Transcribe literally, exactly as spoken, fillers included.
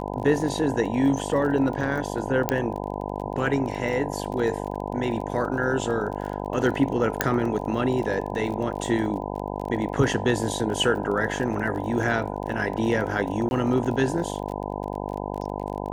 businesses that you've started in the past, has there been butting heads with maybe partners or other people that have come in with money that they want to maybe push a business in a certain direction whenever you have an idea of how you want to move the business?